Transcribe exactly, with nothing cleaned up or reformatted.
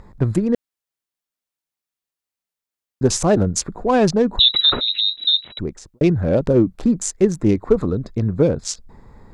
The Venus. The silence requires no to explain her, though Keats is the equivalent in verse.